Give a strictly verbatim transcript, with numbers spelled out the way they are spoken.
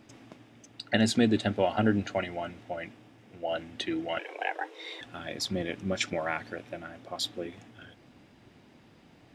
and it's made the tempo one hundred twenty-one point one two one, whatever. Uh, it's made it much more accurate than I possibly